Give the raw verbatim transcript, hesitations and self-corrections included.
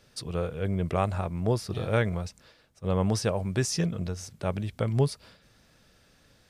oder irgendeinen Plan haben muss oder ja. irgendwas. Sondern man muss ja auch ein bisschen, und das, da bin ich beim Muss,